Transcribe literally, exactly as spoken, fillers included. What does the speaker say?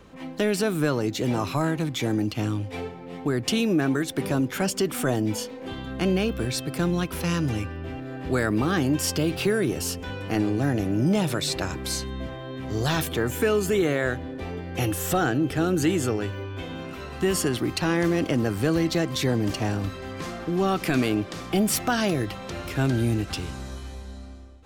There's a village in the heart of Germantown where team members become trusted friends and neighbors become like family, where minds stay curious and learning never stops. Laughter fills the air and fun comes easily. This is retirement in the village at Germantown. Welcoming, inspired community.